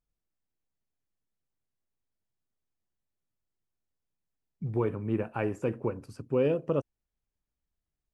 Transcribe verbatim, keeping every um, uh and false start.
Bueno, mira, ahí está el cuento. Se puede para